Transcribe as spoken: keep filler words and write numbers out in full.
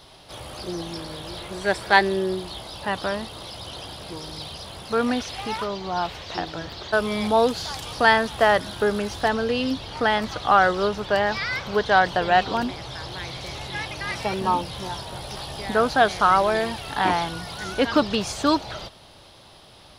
Mm, the sun pepper. Mm. Burmese people love pepper. The most plants that Burmese family plants are rosetta, which are the red one. Those are sour, and it could be soup.